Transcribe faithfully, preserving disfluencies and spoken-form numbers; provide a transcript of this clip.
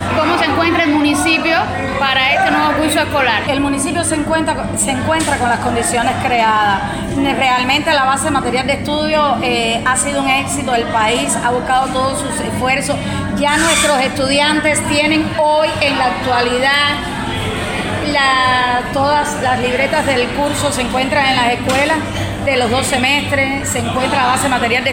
¿Cómo se encuentra el municipio para este nuevo curso escolar? El municipio se encuentra, se encuentra con las condiciones creadas. Realmente la base material de estudio eh, ha sido un éxito. El país ha buscado todos sus esfuerzos. Ya nuestros estudiantes tienen hoy en la actualidad la, todas las libretas del curso, se encuentran en las escuelas de los dos semestres, se encuentra la base material de